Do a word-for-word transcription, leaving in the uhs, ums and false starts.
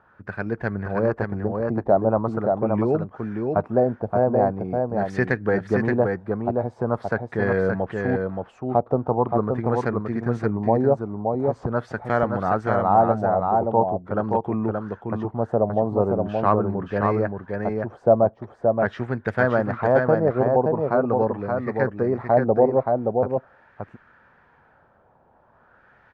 انت خليتها من هواياتها من هواياتك تعملها مثلا تعملها مثلا كل يوم، هتلاقي انت فاهم يعني فاهم يعني نفسيتك بقت جميله بقت جميله هتحس نفسك مبسوط مبسوط حتى انت برضه لما تيجي مثلا لما تيجي تنزل الميه تحس نفسك فعلا منعزل عن العالم وعن الضغوطات والكلام ده كله الكلام ده كله هتشوف مثلا منظر الشعاب المرجانيه هتشوف سمك تشوف سمك هتشوف انت فاهم يعني حياه ثانيه غير برضه الحياه اللي بره الحياه اللي بره الحياه اللي بره